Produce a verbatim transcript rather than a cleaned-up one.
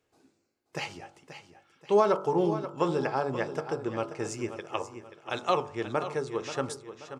تحياتي. طوال قرون ظل العالم يعتقد بمركزية الأرض. الأرض هي المركز والشمس